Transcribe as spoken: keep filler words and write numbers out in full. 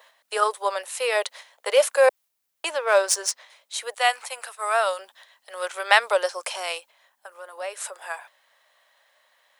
The old woman feared that if Gerda would see the roses, she would then think of her own, and would remember little Kay, and run away from her.